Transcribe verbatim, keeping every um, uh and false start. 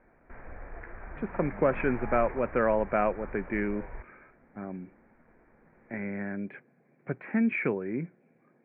Just some questions about what they're all about, what they do, um, and potentially